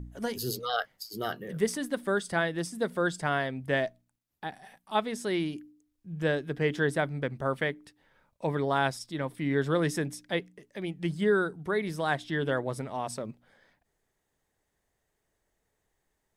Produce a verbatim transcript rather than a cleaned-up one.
like this is not this is not new. This is the first time. This is the first time that uh, obviously the the Patriots haven't been perfect over the last you know few years. Really, since I I mean the year Brady's last year there wasn't awesome.